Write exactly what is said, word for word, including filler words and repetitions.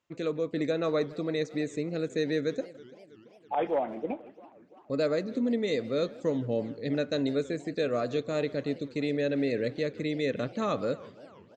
කියලා ඔබ පිළිගන්නවා වෛද්‍යතුමනි S B S සිංහල සේවය වෙත. ආයිබෝවන් නේද? හොඳයි වෛද්‍යතුමනි මේ work from home එහෙම නැත්නම් නිවසේ සිට රාජකාරී කටයුතු කිරීම යන මේ රැකියා කිරීමේ රටාව